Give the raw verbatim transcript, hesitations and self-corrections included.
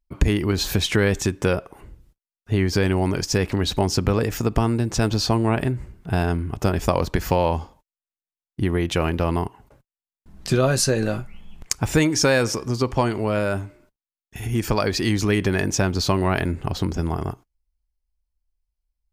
Pete was frustrated that he was the only one that was taking responsibility for the band in terms of songwriting. Um, I don't know if that was before you rejoined or not. Did I say that? I think so. There's, there's a point where he felt like he was leading it in terms of songwriting or something like that.